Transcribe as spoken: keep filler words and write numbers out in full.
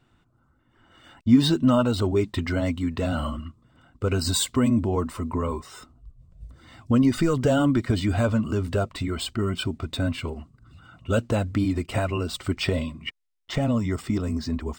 Use it not as a weight to drag you down, but as a springboard for growth. When you feel down because you haven't lived up to your spiritual potential, let that be the catalyst for change. Channel your feelings into a